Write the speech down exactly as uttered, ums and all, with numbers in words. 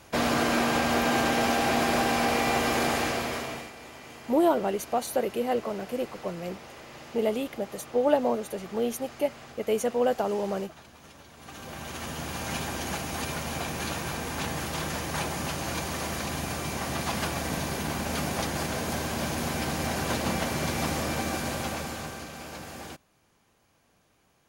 Mujal valis pastori kihelkonna kirikukonvent, mille liikmetest poole moodustasid mõisnikke ja teise poole taluomanik.